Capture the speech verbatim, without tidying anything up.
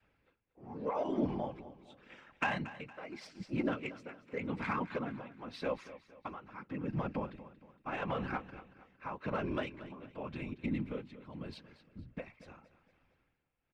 role models. And it's, you know, it's that thing of how can I make myself, I'm unhappy with my body, I am unhappy, how can I make my body, in inverted commas, better?